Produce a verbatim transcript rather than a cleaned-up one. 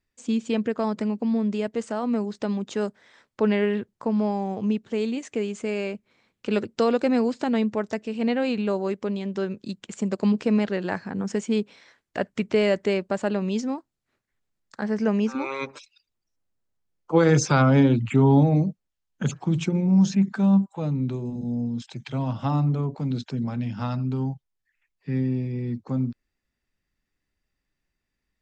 Sí, siempre cuando tengo como un día pesado me gusta mucho poner como mi playlist que dice que lo- todo lo que me gusta, no importa qué género, y lo voy poniendo en- y que siento como que me relaja. No sé si a ti te, te pasa lo mismo, haces lo mismo. Mm, Pues a ver, yo escucho música cuando estoy trabajando, cuando estoy manejando, eh, cuando